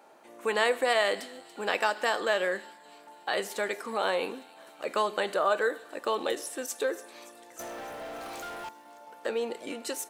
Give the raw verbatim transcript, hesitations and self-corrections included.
When I read, when I got that letter, I started crying. I called my daughter, I called my sister. I mean, you just,